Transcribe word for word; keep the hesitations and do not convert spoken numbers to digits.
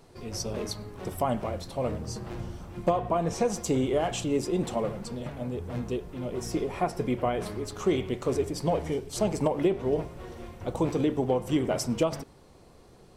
is, uh, is defined by its tolerance. But by necessity, it actually is intolerant, and it, and, it, and it, you know, it's, it has to be by its, its creed, because if it's not, if, you, if something is not liberal, according to liberal worldview, that's injustice.